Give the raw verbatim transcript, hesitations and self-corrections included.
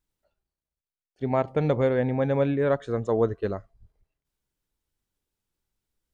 श्री मार्तंड भैरव यांनी मनेमल्ली राक्षसांचा वध केला.